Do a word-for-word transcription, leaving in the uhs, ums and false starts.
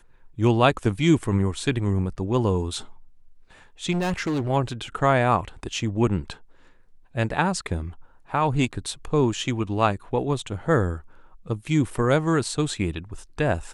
You'll like the view from your sitting room at the Willows." She naturally wanted to cry out that she wouldn't, and ask him how he could suppose she would like what was to her a view forever associated with death.